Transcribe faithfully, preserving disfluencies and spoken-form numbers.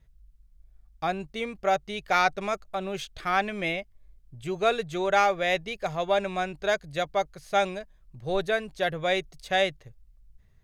अन्तिम प्रतीकात्मक अनुष्ठानमे, जुगल जोड़ा वैदिक हवन मन्त्रक जपक सङ्ग भोजन चढ़बैत छथि।